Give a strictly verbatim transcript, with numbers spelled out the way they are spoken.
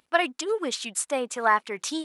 But I do wish you'd stay till after tea.